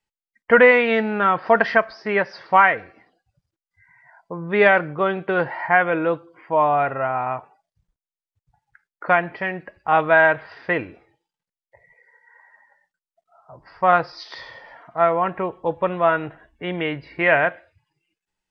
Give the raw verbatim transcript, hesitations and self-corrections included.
Today in uh, Photoshop C S five we are going to have a look for uh, content aware fill. First I want to open one image here.